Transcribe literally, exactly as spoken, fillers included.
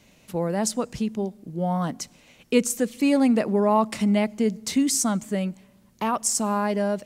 For that's what people want. It's the feeling that we're all connected to something outside of